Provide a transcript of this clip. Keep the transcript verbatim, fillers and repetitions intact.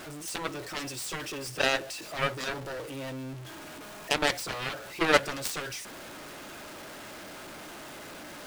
some of the kinds of searches that are available in M X R. Here I've done a search